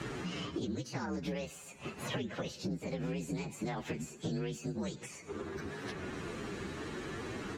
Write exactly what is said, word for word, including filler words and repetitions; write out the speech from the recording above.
in which I'll address three questions that have arisen at St Alfred's in recent weeks.